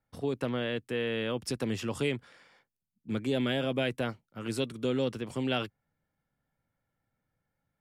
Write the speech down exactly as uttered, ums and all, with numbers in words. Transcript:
קחו את, את אופציית המשלוחים, מגיע מהר הביתה, אריזות גדולות, אתם יכולים להרכיב,